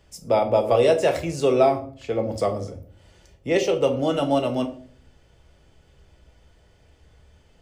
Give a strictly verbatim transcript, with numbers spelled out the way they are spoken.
בווריאציה הכי זולה של המוצר הזה. יש עוד המון המון המון